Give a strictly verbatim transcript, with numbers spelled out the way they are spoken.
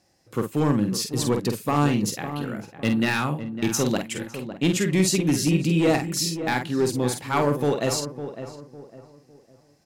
Performance is what defines Acura, and now it's electric. Introducing the Z D X, Acura's most powerful S U V.